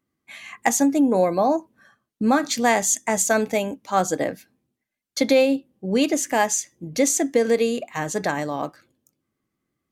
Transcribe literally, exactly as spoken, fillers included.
as something normal, much less as something positive. Today, we discuss disability as a dialogue.